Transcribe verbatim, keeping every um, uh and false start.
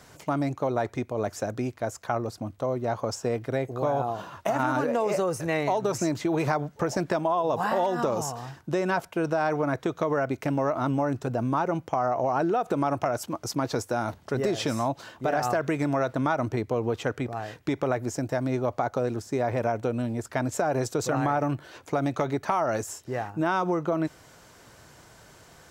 Flamenco-like people like Sabicas, Carlos Montoya, Jose Greco. Wow. Everyone uh, knows those names. All those names. We have present them all of wow. all those. Then after that, when I took over, I became more, I'm more into the modern part, or I love the modern part as, as much as the traditional, yes. but yeah. I started bringing more of the modern people, which are people, right. people like Vicente Amigo, Paco de Lucia, Gerardo Núñez Canizares. Those right. are modern flamenco guitarists. Yeah. Now we're going to